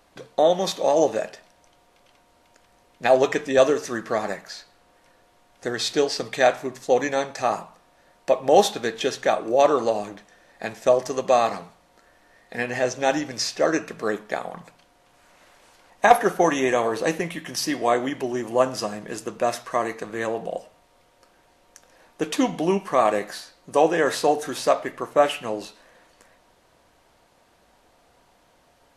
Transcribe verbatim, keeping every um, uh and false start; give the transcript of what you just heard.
Almost all of it. Now look at the other three products. There is still some cat food floating on top, but most of it just got waterlogged and fell to the bottom, and it has not even started to break down. After forty-eight hours, I think you can see why we believe Lenzyme is the best product available. The two blue products, though they are sold through septic professionals,